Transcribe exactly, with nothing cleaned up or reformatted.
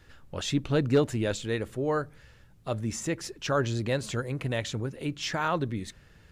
Well, she pled guilty yesterday to four of the six charges against her in connection with a child abuse.